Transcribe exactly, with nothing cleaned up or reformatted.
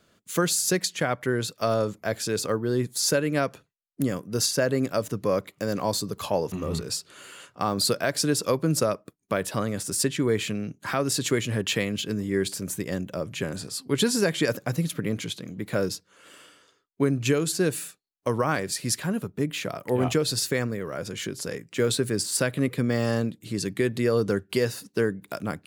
first six chapters of Exodus are really setting up, you know, the setting of the book and then also the call of mm-hmm. Moses. Um, so Exodus opens up by telling us the situation, how the situation had changed in the years since the end of Genesis, which this is actually, I, th- I think it's pretty interesting because when Joseph arrives, he's kind of a big shot, or yeah. when Joseph's family arrives, I should say. Joseph is second in command. He's a good deal. Their gift, their not